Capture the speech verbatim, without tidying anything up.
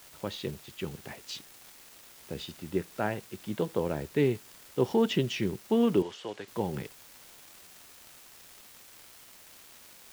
发生这种代志。但是伫历代的基督徒内底，就好亲像保罗所伫讲的，